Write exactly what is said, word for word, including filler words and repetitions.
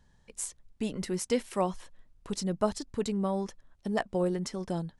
It's beaten to a stiff froth, put in a buttered pudding mould and let boil until done.